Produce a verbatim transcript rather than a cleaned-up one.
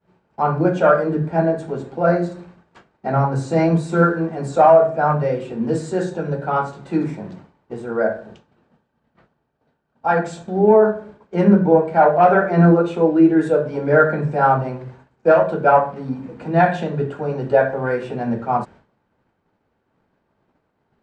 on which our independence was placed, and on the same certain and solid foundation, this system, the Constitution, is erected. I explore in the book how other intellectual leaders of the American founding felt about the connection between the Declaration and the Constitution.